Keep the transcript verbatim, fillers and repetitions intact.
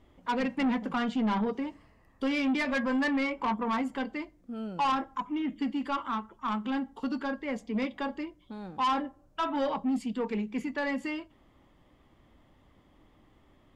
अगर इतने महत्वाकांक्षी ना होते तो ये इंडिया गठबंधन में कॉम्प्रोमाइज करते और अपनी स्थिति का आक, आकलन खुद करते, एस्टिमेट करते और तब वो अपनी सीटों के लिए किसी तरह से